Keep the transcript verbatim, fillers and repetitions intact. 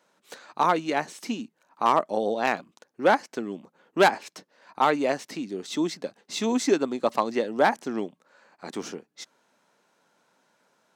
R E S T R O O M restroom rest R E S T 就是休息的休息的这么一个房间 restroom 啊就是